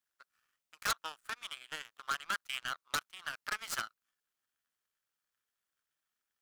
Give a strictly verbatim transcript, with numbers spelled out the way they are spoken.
In campo femminile domani mattina Martina Trevisan.